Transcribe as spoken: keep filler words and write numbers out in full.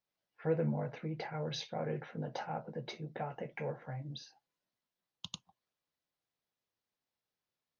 Furthermore, three towers sprouted from the top of the two Gothic door frames.